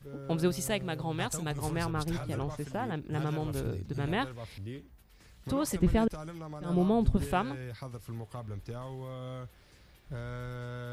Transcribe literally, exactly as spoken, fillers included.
On faisait aussi ça avec ma grand-mère, c'est ma grand-mère Marie qui a lancé ça, la, la maman de, de ma mère. Tôt, c'était faire un moment entre femmes.